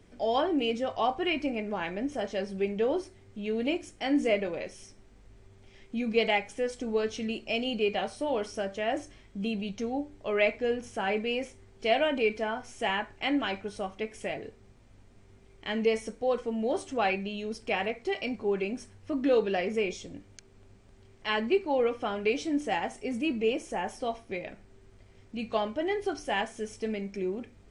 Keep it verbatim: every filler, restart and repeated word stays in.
all major operating environments such as Windows, Unix, and Z O S. You get access to virtually any data source such as D B two, Oracle, Sybase, Teradata, S A P, and Microsoft Excel. And there's support for most widely used character encodings for globalization. At the core of Foundation S A S is the base S A S software. The components of S A S system include